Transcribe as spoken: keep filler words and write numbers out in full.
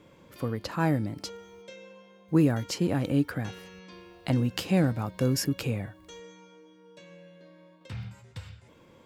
for retirement. We are T I A C R E F, and we care about those who care.